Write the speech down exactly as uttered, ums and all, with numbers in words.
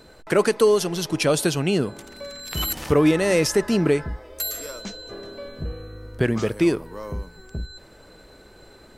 Creo que todos hemos escuchado este sonido. Proviene de este timbre, pero invertido.